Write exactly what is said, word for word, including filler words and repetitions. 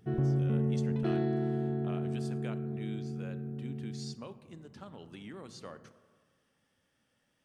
uh, Eastern Time. Uh, I just have gotten news that due to smoke in the tunnel, the Eurostar